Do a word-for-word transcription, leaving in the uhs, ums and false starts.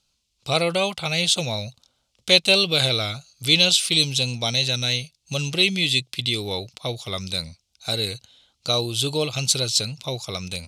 भारताव थानाय समाव, पेटेल बहलआ वीनास फिल्म्सजों बानायजानाय मोनब्रै मिउजिक भिडिअ'आव फाव खालामदों आरो गाव जुगल हंसराजजों फाव खालामदों।